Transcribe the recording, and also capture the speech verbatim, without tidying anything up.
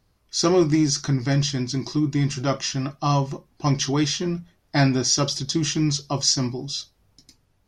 Some of these conventions include the introduction of punctuation and the substitutions of symbols.